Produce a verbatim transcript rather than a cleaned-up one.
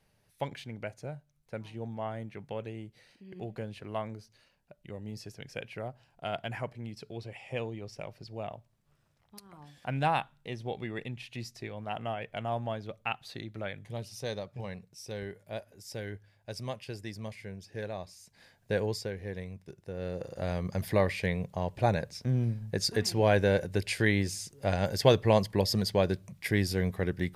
functioning better in terms of your mind, your body, mm-hmm. your organs, your lungs, your immune system, et cetera, uh, and helping you to also heal yourself as well. Wow. And that is what we were introduced to on that night, and our minds were absolutely blown. Can I just say at that point, so uh, so as much as these mushrooms heal us, they're also healing the, the um, and flourishing our planet. Mm. It's it's why the the trees, uh, it's why the plants blossom. It's why the trees are incredibly